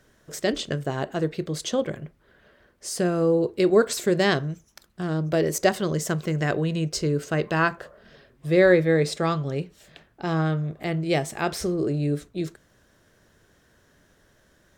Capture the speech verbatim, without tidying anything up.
extension of that, other people's children. So it works for them, um, but it's definitely something that we need to fight back very, very strongly. Um, and yes, absolutely, you've you've